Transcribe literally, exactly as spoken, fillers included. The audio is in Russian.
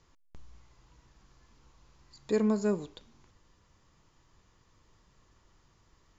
спермозавод